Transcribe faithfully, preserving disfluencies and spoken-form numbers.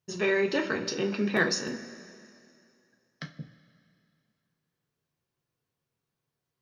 is very different in comparison.